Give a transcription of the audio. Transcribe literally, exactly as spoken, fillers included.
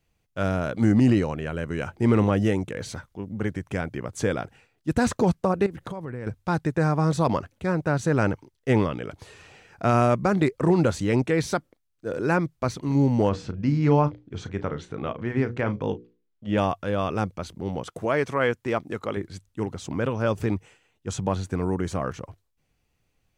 ää, myy miljoonia levyjä nimenomaan Jenkeissä, kun britit kääntivät selän. Ja tässä kohtaa David Coverdale päätti tehdä vähän saman, kääntää selän Englannille. Ää, bändi rundas Jenkeissä, lämpäs muun muassa Dioa, jossa kitaristina Vivian Campbell, ja, ja lämpäs muun muassa Quiet Riotia, joka oli sit julkaissut Metal Healthin, jossa basistina Rudy Sarzo.